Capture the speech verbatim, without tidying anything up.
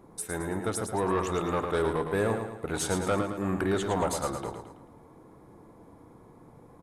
descendientes de pueblos del norte europeo presentan un riesgo más alto.